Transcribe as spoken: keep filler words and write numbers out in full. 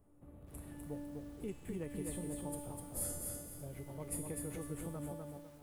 Bon, bon. Et puis la question de la transparence. Ben, je crois que c'est quelque chose de fondamental.